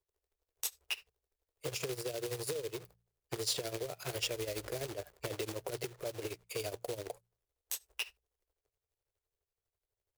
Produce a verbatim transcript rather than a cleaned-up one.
Enshozi za Rwenzori nizishangwa aha nsharo ya Uganda na Democratic Republic eya Congo.